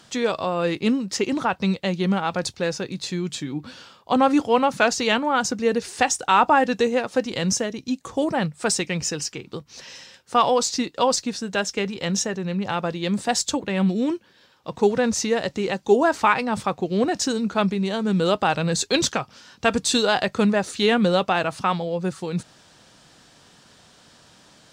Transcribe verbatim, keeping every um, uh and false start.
udstyr og ind, til indretning af hjemmearbejdspladser i tyve tyve. Og når vi runder første januar, så bliver det fast arbejde det her for de ansatte i Codan forsikringsselskabet. Fra års, årsskiftet, der skal de ansatte nemlig arbejde hjemme fast to dage om ugen, og Codan siger, at det er gode erfaringer fra coronatiden kombineret med medarbejdernes ønsker, der betyder, at kun hver fjerde medarbejder fremover vil få en